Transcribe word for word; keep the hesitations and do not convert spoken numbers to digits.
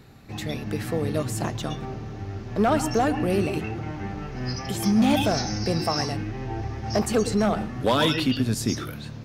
before he lost that job. A nice bloke, really. He's never been violent. Until tonight. Why keep it a secret?